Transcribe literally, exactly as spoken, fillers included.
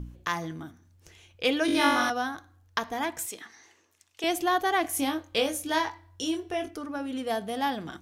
alma. Él lo llamaba ataraxia. ¿Qué es la ataraxia? Es la imperturbabilidad del alma.